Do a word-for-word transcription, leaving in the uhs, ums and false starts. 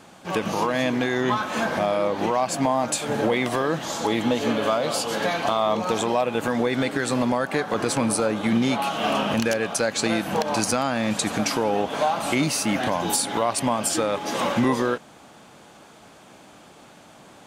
The brand new uh, Rossmont Waver wave making device. Um, there's a lot of different wave makers on the market, but this one's uh, unique in that it's actually designed to control A C pumps. Rossmont's uh, mover